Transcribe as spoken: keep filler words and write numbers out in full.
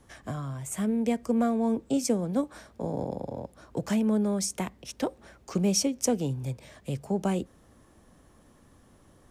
あさんびゃくまんウォン以上の お, お買い物をした人、구매 실적이 있는購買